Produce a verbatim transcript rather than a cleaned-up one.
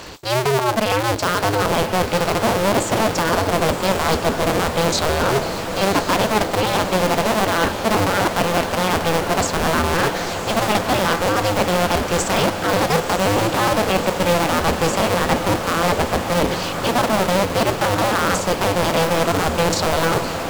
இந்த மாதிரியான ஜாதக அமைப்பு அப்படிங்கிறது ஒரு சில ஜாதகங்களுக்கே வாய்க்கப்படும் அப்படின்னு சொல்லலாம். இந்த பரிவர்த்தனை அப்படிங்கிறது ஒரு அற்புதமான பரிவர்த்தனை அப்படின்னு கூட சொல்லலாம்னா இவங்களுக்கு லக்னாதிபதியோட திசை அல்லது பதிமூன்றாவது வீட்டுக்குரியவராக திசை நடக்கும் காலகட்டத்தில் இவர்களுடைய விருப்பங்கள் ஆசைகள் நிறைவேறும் அப்படின்னு சொல்லலாம்.